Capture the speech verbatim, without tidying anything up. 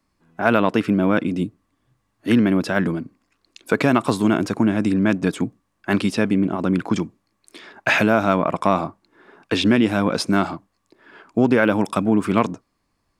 على لطيف الموائد علما وتعلما. فكان قصدنا أن تكون هذه المادة عن كتاب من أعظم الكتب، أحلاها وأرقاها، أجملها وأسناها، وضع له القبول في الأرض